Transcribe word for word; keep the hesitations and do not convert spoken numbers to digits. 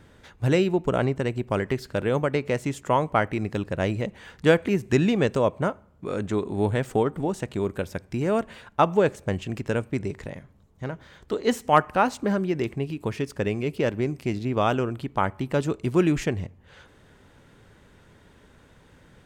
भले ही वो पुरानी तरह की पॉलिटिक्स कर रहे हो, बट एक ऐसी स्ट्रॉन्ग पार्टी निकल कर आई है जो एटलीस्ट दिल्ली में तो अपना जो वो है फोर्ट वो सिक्योर कर सकती है, और अब वो एक्सपेंशन की तरफ भी देख रहे हैं, है ना। तो इस पॉडकास्ट में हम ये देखने की कोशिश करेंगे कि अरविंद केजरीवाल और उनकी पार्टी का जो इवोल्यूशन है